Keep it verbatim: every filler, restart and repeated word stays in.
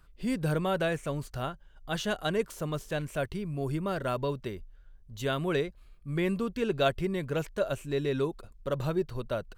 ही धर्मादाय संस्था अशा अनेक समस्यांसाठी मोहिमा राबवते, ज्यामुळे मेंदूतील गाठीने ग्रस्त असलेले लोक प्रभावित होतात.